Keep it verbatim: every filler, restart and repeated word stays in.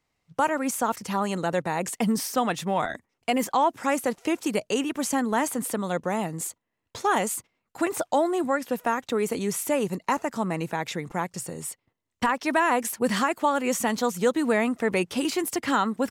buttery soft Italian leather bags, and so much more. And is all priced at fifty to eighty percent less than similar brands. Plus, Quince only works with factories that use safe and ethical manufacturing practices. Pack your bags with high-quality essentials you'll be wearing for vacations to come with